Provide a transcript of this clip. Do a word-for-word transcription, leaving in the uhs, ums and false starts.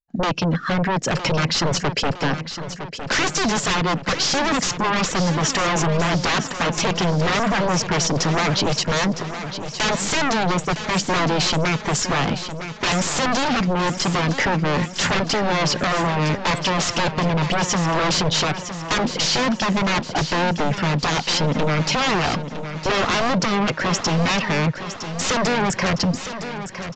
making hundreds of connections for Pika. Christy decided that she would explore some of the stories in more depth by taking one homeless person to lunch each month, and Cindy was the first lady she met this way. And Cindy had moved to Vancouver twenty years earlier after escaping an abusive relationship, and she had given up a baby for adoption in Ontario. Now, on the day that Christy met her, Cindy was contemplating